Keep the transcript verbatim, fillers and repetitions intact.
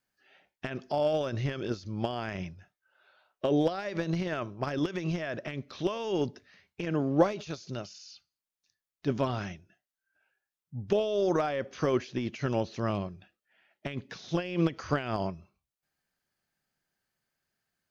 and all in him is mine. Alive in him, my living head, and clothed in righteousness divine. Bold I approach the eternal throne and claim the crown